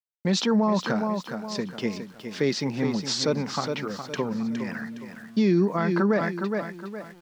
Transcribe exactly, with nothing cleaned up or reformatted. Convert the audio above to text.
Mister Walcott, Walcott said Kate, facing him with sudden hauteur of tone and manner. You are correct.